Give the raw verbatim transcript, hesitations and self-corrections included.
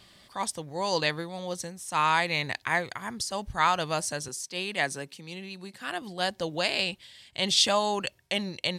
across the world, everyone was inside, and I, I'm so proud of us as a state, as a community. We kind of led the way and showed and, and